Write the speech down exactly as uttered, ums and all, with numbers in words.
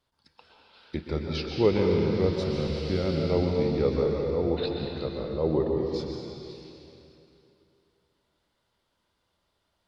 Eta diskoaren urratzen artean lau deiada, lau ostikada, lau erditze.